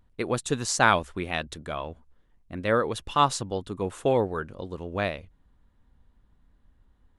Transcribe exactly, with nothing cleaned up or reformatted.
It was to the south we had to go, and there it was possible to go forward a little way.